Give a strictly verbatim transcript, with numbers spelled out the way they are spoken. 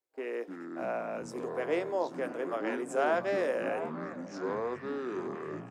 che uh, svilupperemo, che andremo a realizzare.